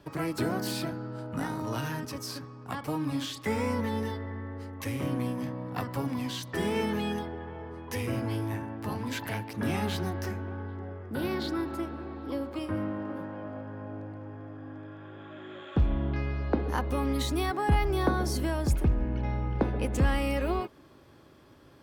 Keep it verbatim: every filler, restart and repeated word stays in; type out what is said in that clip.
Пройдет все, наладится. А помнишь ты меня, ты меня. А помнишь ты меня, ты меня. Помнишь, как нежно ты, нежно ты любил. А помнишь, небо роняло звезды и твои руки.